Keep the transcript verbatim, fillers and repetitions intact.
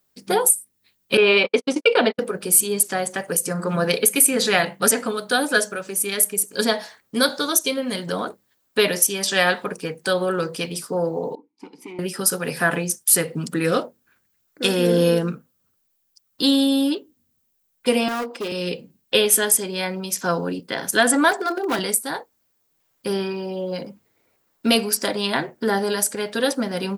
Estas, eh, específicamente porque sí está esta cuestión como de, es que sí es real, o sea, como todas las profecías que, o sea, no todos tienen el don, pero sí es real porque todo lo que dijo, se dijo sobre Harry se cumplió. Ujú. Eh, y creo que esas serían mis favoritas. Las demás no me molestan, eh, me gustarían, la de las criaturas me daría un